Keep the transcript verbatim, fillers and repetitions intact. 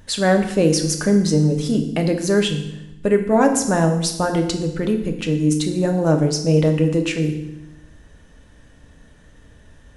His round face was crimson with heat and exertion, but a broad smile responded to the pretty picture these two young lovers made under the tree.